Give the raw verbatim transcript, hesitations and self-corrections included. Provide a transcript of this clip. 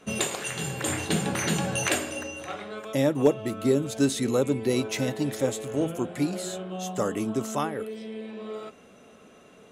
And what begins this eleven-day chanting festival for peace? Starting the fire.